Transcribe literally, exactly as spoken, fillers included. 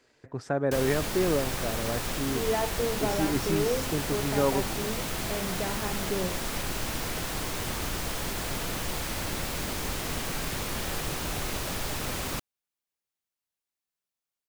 Com o Cyber eu ia apelão, cara. Eu acho Pilatus que esse- esses Galactus, tempos de jogos. Furtadati, and Jahango.